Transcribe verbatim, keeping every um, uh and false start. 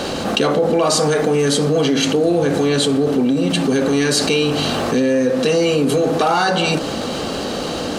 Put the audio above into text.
que a população reconheça um bom gestor, reconheça um bom político, reconheça quem é, tem vontade